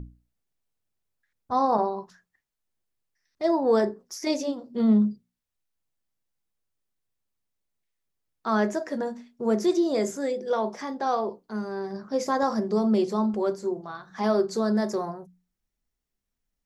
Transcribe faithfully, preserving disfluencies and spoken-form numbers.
哦，哎，我最近嗯。啊，这可能我最近也是老看到，嗯、会刷到很多美妆博主嘛，还有做那种